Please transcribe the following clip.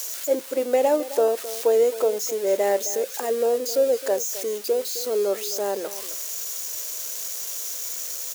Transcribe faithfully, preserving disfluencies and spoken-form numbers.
El primer autor puede considerarse Alonso de Castillo Solórzano.